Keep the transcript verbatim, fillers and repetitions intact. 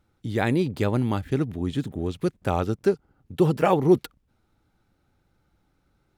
یانہ گیون محفل بوزتھ گوس بہٕ تازٕ تہٕ دۄہ درٛاو رُت۔